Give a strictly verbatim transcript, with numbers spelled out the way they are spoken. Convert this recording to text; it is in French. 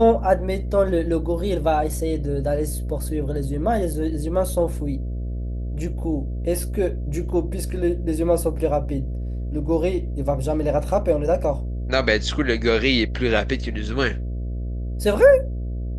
admettons, le, le gorille va essayer de- d'aller poursuivre les humains et les, les humains s'enfuient. Du coup, est-ce que, du coup, puisque le- les humains sont plus rapides, le gorille, il va jamais les rattraper, on est d'accord? Non, ben du coup, le gorille est plus rapide que les humains. C'est vrai?